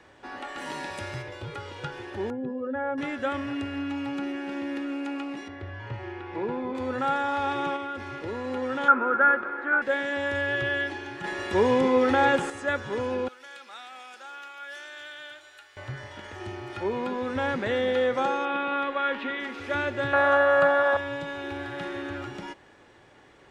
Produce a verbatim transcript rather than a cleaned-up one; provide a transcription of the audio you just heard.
पूर्णमिदं पूर्णात् पूर्णमुदच्यते पूर्णस्य पूर्णमादाय पूर्णमेवावशिष्यते।